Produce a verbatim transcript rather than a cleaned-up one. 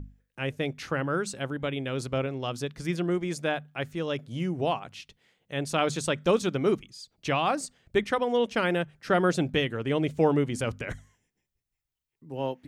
I think Tremors, everybody knows about it and loves it because these are movies that I feel like you watched. And so I was just like, those are the movies. Jaws, Big Trouble in Little China, Tremors, and Big are the only four movies out there. Well,